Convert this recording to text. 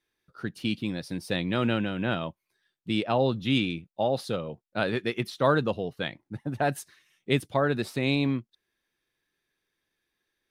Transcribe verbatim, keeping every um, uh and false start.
critiquing this and saying, no, no, no, no. The L G also, uh, it, it started the whole thing. That's, it's part of the same